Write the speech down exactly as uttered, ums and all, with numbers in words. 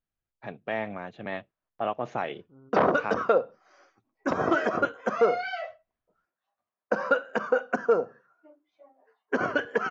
แผ่นแป้งมาใช่ไหมแล้วเราก็ใส่ทาง